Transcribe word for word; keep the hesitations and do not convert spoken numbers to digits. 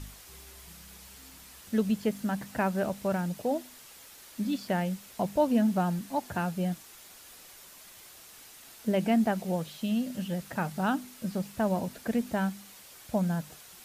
Lubicie smak kawy o poranku? Dzisiaj opowiem Wam o kawie. Legenda głosi, że kawa została odkryta ponad